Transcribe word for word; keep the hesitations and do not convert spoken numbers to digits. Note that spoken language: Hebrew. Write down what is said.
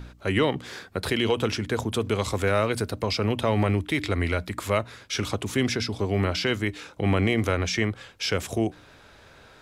היום נתחיל לראות על שלטי חוצות ברחבי הארץ את הפרשנות האומנותית למילה תקווה של חטופים ששוחררו מהשבי, אומנים ואנשים שהפכו